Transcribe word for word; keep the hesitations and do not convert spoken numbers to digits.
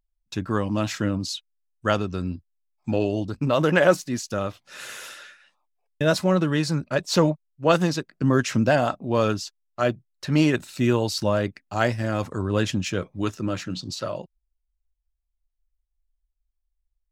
to grow mushrooms rather than mold and other nasty stuff. And that's one of the reasons. I, so one of the things that emerged from that was I, to me, it feels like I have a relationship with the mushrooms themselves.